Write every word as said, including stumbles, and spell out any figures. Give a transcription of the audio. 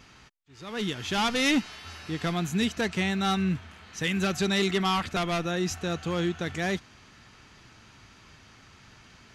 Ist aber hier. Xavi, hier kann man es nicht erkennen. Sensationell gemacht, aber da ist der Torhüter gleich.